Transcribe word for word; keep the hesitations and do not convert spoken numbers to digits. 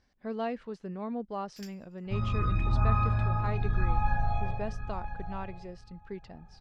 Her life was the normal blossoming of a nature introspective to a high degree, whose best thought could not exist in pretense.